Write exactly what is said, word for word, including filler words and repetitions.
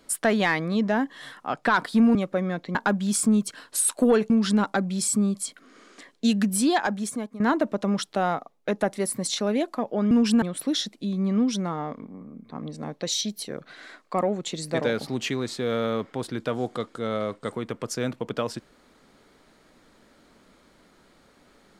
состоянии, да, как ему не поймет объяснить, сколько нужно объяснить. И где объяснять не надо, потому что это ответственность человека, он нужно не услышит, и не нужно, там, не знаю, тащить корову через дорогу. Это случилось э, после того, как э, какой-то пациент попытался